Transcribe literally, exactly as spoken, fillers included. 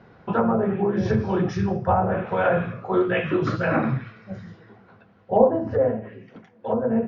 tamo najbolje se količinu para koju ne ide u smenu. Ovde se, ovde ne